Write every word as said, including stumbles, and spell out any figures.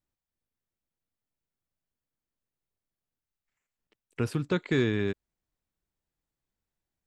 Resulta que